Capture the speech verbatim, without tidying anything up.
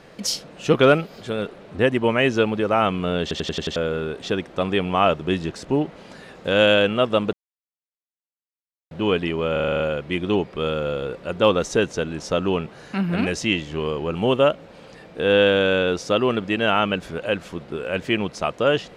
شكرا. هادي بومعيز مدير عام شركة تنظيم المعارض بريدج اكسبو، نظم الدولي وبجروب الدورة السادسة لصالون النسيج والموضة. الصالون بديناه عام ألفين وتسعطاش.